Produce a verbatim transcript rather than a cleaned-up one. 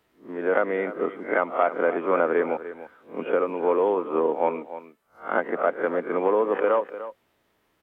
miglioramento, su gran parte della regione avremo un cielo nuvoloso, con anche parzialmente nuvoloso, però